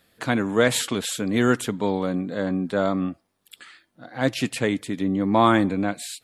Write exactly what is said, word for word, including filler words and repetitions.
kind of restless and irritable and, and um, agitated in your mind, and that's